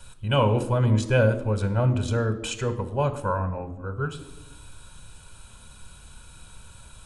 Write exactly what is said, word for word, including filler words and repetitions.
You know, Fleming's death was an undeserved stroke of luck for Arnold Rivers.